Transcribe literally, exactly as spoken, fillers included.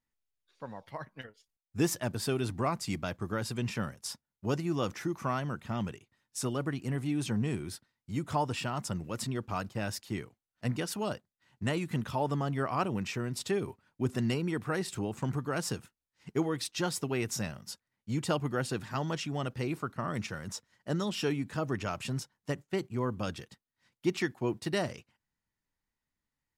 from our partners. This episode is brought to you by Progressive Insurance. Whether you love true crime or comedy, celebrity interviews or news, you call the shots on what's in your podcast queue. And guess what? Now you can call them on your auto insurance too with the Name Your Price tool from Progressive. It works just the way it sounds. You tell Progressive how much you want to pay for car insurance, and they'll show you coverage options that fit your budget. Get your quote today.